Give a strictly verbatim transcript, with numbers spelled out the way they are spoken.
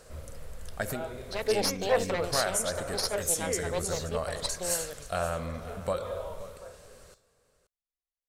I think in, in the press, I think it, it seems like it was overnight, um, but